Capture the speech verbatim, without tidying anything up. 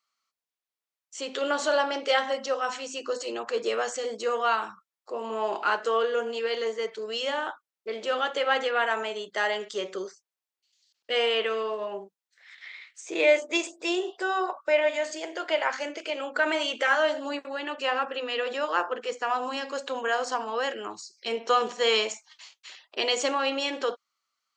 Si tú no solamente haces yoga físico, sino que llevas el yoga como a todos los niveles de tu vida, el yoga te va a llevar a meditar en quietud. Pero sí es distinto, pero yo siento que la gente que nunca ha meditado es muy bueno que haga primero yoga porque estamos muy acostumbrados a movernos. Entonces, en ese movimiento